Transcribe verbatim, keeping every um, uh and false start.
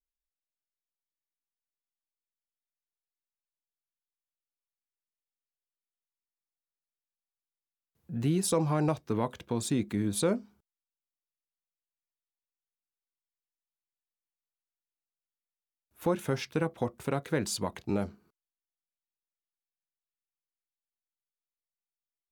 De som har nattevakt på sykehuset. Får først rapport fra kveldsvaktene.